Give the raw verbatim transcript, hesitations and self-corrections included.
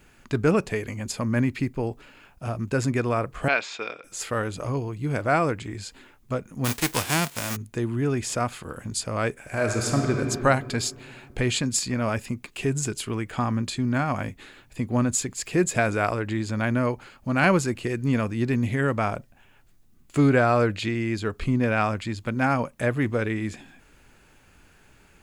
debilitating. And so many people um, doesn't get a lot of press uh, as far as, oh, you have allergies. But when people have them, they really suffer. And so I, as a, somebody that's practiced patients, you know, I think kids, it's really common too now. I, I think one in six kids has allergies. And I know when I was a kid, you know, you didn't hear about food allergies or peanut allergies, but now everybody's